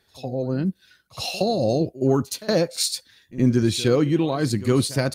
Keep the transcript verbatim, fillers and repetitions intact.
call in, call or text into the show. Utilize the Ghost Tactical